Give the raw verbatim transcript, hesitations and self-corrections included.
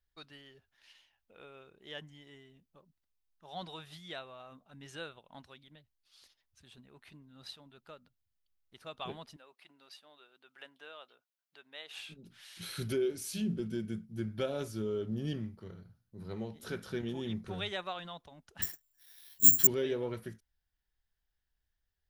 coder euh, et, ani- et, euh, rendre vie à, à- à mes œuvres, entre guillemets. Parce que je n'ai aucune notion de code. Et toi, apparemment, tu n'as aucune notion de, de Blender, de, de Mesh. Des- si, mais des, des- des bases euh, minimes, quoi. Vraiment très Il, très il pour- il minimes, quoi. pourrait y avoir une entente. Il Il pourrait pourrait y y avoir avoir. effectivement.